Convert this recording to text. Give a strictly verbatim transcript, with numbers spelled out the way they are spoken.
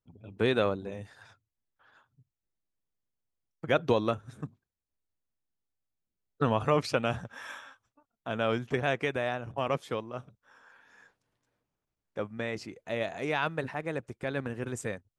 البيضة ولا ايه؟ بجد والله. انا ما اعرفش انا. انا قلتها كده يعني، ما اعرفش والله. طب ماشي، ايه إيه يا عم الحاجة اللي بتتكلم من غير لسان؟